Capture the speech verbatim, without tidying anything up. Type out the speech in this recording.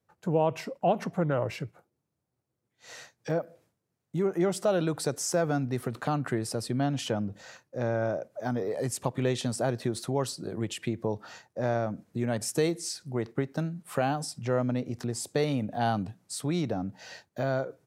towards entrepreneurship? Uh, your, your study looks at seven different countries, as you mentioned, uh, and its population's attitudes towards rich people. Uh, the United States, Great Britain, France, Germany, Italy, Spain, and Sweden. Uh,